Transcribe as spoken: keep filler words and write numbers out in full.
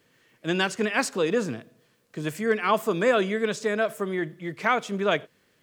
And then that's going to escalate, isn't it? Because if you're an alpha male, you're going to stand up from your, your couch and be like,